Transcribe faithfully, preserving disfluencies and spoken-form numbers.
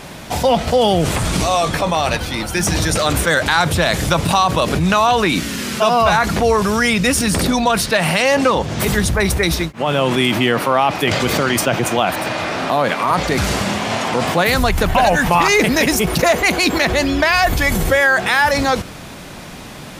Oh, oh. Oh, come on, Achieves. This is just unfair. Abject, the pop-up, Nolly, the oh. backboard read. This is too much to handle in your space station. one oh lead here for Optic with thirty seconds left. Oh, yeah, Optic. We're playing like the better oh team in this game, and Magic Bear adding a